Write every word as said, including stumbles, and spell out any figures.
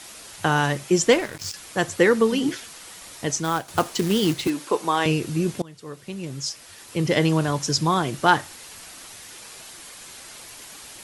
uh, is theirs. That's their belief. It's not up to me to put my viewpoints or opinions into anyone else's mind. But